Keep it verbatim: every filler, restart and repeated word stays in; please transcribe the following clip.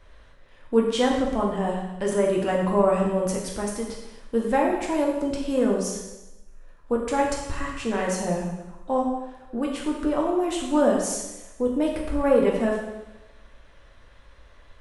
would jump upon her, as Lady Glencora had once expressed it, with very triumphant heels, would try to patronize her, or, which would be almost worse, would make a parade of her